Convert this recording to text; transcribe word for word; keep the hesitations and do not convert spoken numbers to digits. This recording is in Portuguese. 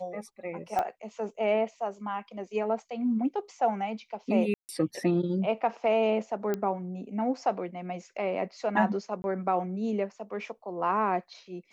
Aquela, essas, essas máquinas, e elas têm muita opção, né, de café. Isso, sim. É café sabor baunilha, não o sabor, né, mas é adicionado o ah. sabor baunilha, sabor chocolate,